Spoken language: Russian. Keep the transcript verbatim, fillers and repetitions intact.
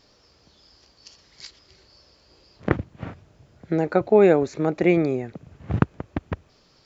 на какое усмотрение